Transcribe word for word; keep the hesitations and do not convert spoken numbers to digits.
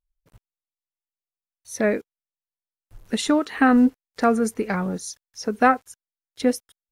So the shorthand tells us the hours. So that's just